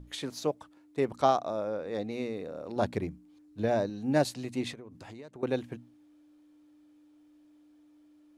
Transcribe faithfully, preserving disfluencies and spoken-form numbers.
كشي السوق تيبقى آه يعني آه الله كريم، لا الناس اللي تيشريو الضحيات ولا الفل